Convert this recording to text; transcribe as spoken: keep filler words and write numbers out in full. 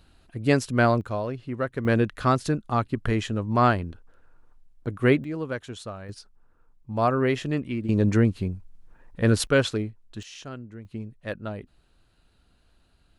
Against melancholy, he recommended constant occupation of mind, a great deal of exercise, moderation in eating and drinking, and especially to shun drinking at night.